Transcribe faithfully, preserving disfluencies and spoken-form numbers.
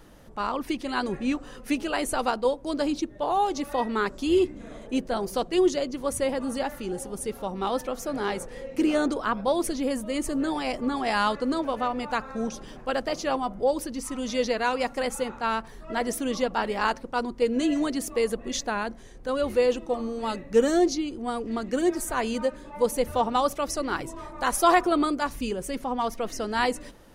Paulo, fique lá no Rio, fique lá em Salvador. Quando a gente pode formar aqui, então, só tem um jeito de você reduzir a fila. Se você formar os profissionais, criando a bolsa de residência não é, não é alta, não vai aumentar custos. Pode até tirar uma bolsa de cirurgia geral e acrescentar na de cirurgia bariátrica para não ter nenhuma despesa para o Estado. Então, eu vejo como uma grande, uma, uma grande saída você formar os profissionais. Está só reclamando da fila, sem formar os profissionais.